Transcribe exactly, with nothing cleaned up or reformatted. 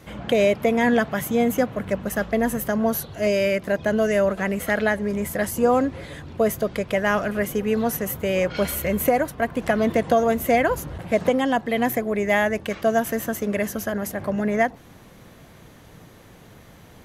que tengan la paciencia porque pues apenas estamos eh, tratando de organizar la administración, puesto que queda, recibimos este, pues en ceros, prácticamente todo en ceros, que tengan la plena seguridad de que todos esos ingresos a nuestra comunidad